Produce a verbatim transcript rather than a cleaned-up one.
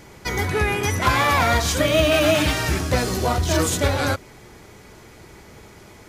The greatest Ashley, you better watch your step.